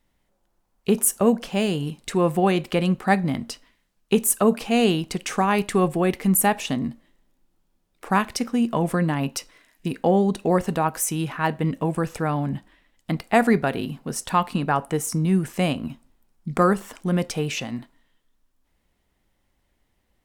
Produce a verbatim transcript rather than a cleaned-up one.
It's okay to avoid getting pregnant. It's okay to try to avoid conception. Practically overnight, the old orthodoxy had been overthrown, and everybody was talking about this new thing, birth limitation.